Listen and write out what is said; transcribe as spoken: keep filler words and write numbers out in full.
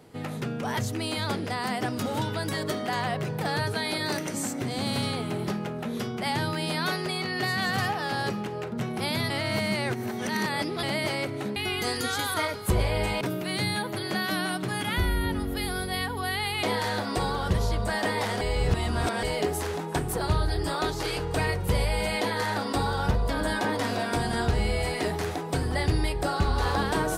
Watch me all night, I move under the light because I understand that we all need love and flying away. And she said, take, feel the love, but I don't feel that way. I'm more than she, but I live in my wrist. I told her no, she cried, take, I'm more, I told her I never run away, but let me go. I